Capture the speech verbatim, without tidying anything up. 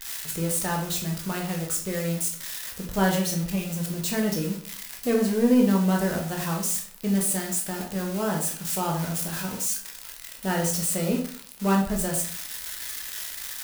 the establishment might have experienced the pleasures and pains of maternity, there was really no mother of the house in the sense that there was a father of the house. That is to say, one possessed